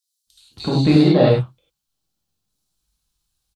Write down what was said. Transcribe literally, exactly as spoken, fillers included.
Tu não tem nem ideia.